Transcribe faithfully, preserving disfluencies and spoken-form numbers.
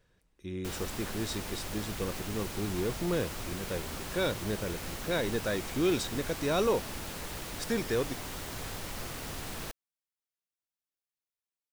Η σωστή χρήση και συντήρηση των αυτοκινήτων που ήδη έχουμε είναι τα υβριδικά, είναι τα ηλεκτρικά, είναι τα e-fuels, είναι κάτι άλλο? Στείλτε ό,τι